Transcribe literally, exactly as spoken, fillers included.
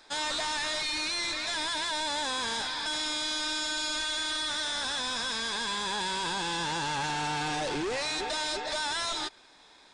علينا